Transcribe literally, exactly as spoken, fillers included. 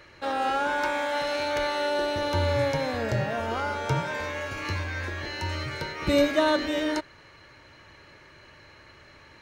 तेरा